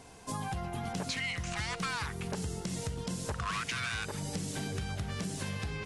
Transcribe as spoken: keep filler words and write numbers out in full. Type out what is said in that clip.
Team, fall back! Roger that.